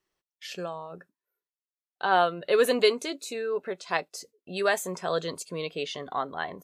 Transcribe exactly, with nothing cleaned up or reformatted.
Schlag. Um, it was invented to protect U S intelligence communication online.